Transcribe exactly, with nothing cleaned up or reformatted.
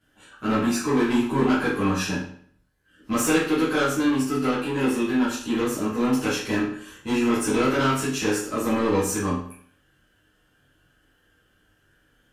a na blízko vyhlídku na Krkonoše. Masaryk toto krásné místo s dalekými rozhledy navštívil s Antonem Staškem již v roce devatenáct set šest a zamiloval si ho.